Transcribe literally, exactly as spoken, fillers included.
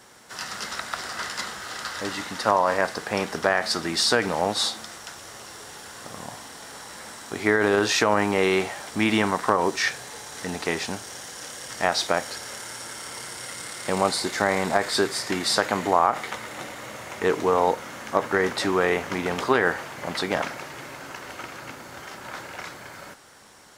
As you can tell, I have to paint the backs of these signals. So, but here it is showing a medium approach indication aspect. And once the train exits the second block, it will upgrade to a medium clear once again.